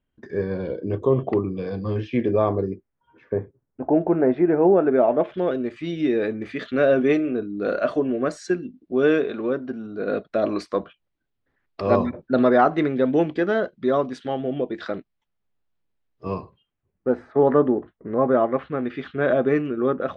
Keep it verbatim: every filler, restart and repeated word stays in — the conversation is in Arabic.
آه، نكونكو النيجيري ده عمل ايه؟ مش فاهم. الكونكو النيجيري هو اللي بيعرفنا ان في ان في خناقه بين ال- اخو الممثل والواد ال- بتاع الاسطبل. اه. لما لما بيعدي من جنبهم كده بيقعد يسمعهم هما بيتخانقوا. اه. بس هو ده دور ان هو بيعرفنا ان في خناقه بين الواد اخو